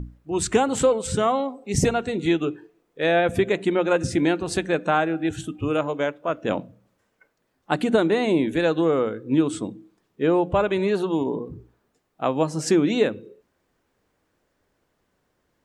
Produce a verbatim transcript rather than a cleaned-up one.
buscando solução e sendo atendido. É, fica aqui meu agradecimento ao secretário de Infraestrutura, Roberto Patel. Aqui também, vereador Nilson, eu parabenizo a Vossa Senhoria